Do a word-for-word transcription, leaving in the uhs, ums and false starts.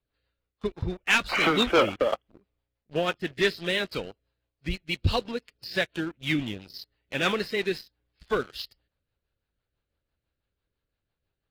who, who absolutely want to dismantle the, the public sector unions. And I'm going to say this first.